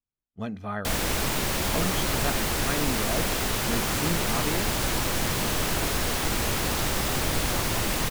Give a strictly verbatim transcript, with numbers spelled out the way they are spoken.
went viral. How much does that tiny ledge make seem obvious?